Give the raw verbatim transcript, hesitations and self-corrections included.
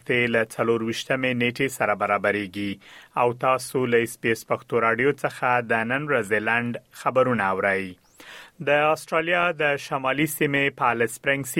له څلورویشتمې نیټې سره برابرېږي او تاسو له اس بي اس پښتو رادیو څخه د نن ورځې لنډ خبرونه اورئ. د استرالیا د شمالي سیمې په الیس سپرینګز